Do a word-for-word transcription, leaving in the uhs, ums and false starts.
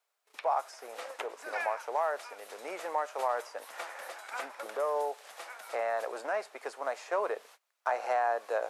boxing, Filipino martial arts, and Indonesian martial arts, and Jeet Kune Do. And it was nice because when I showed it, I had uh,